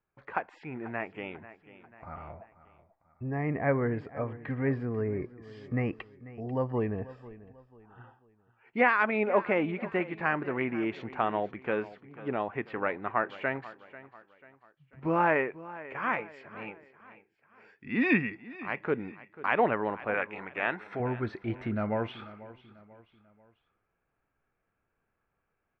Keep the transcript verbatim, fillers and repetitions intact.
cutscene in that game. Wow. Nine hours of grizzly snake loveliness. Yeah, I mean, okay, you can take your time with the radiation tunnel because, you know, hits you right in the heartstrings. But, guys, I mean, I couldn't, I don't ever want to play that game again. Four was eighteen hours.